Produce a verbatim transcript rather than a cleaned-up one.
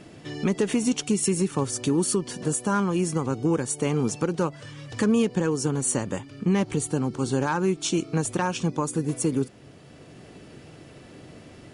Metafizički sizifovski usud da stalno iznova gura stenu uz brdo, Camus je preuzeo na sebe, neprestano upozoravajući na strašne posljedice ljudskih